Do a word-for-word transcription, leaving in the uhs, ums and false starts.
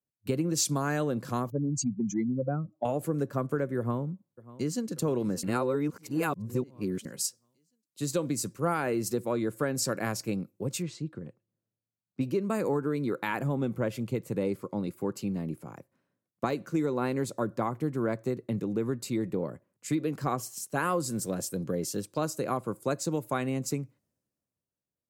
Getting the smile and confidence you've been dreaming about, all from the comfort of your home, isn't a total miss. Just don't be surprised if all your friends start asking, what's your secret? Begin by ordering your at-home impression kit today for only fourteen ninety-five. Bite Clear aligners are doctor-directed and delivered to your door. Treatment costs thousands less than braces, plus they offer flexible financing.